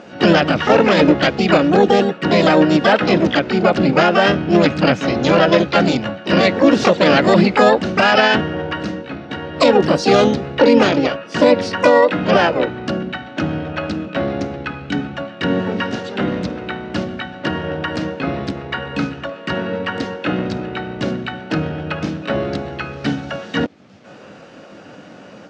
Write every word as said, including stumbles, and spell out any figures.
Plataforma Educativa Moodle de la Unidad Educativa Privada Nuestra Señora del Camino. Recurso pedagógico para educación primaria, sexto grado.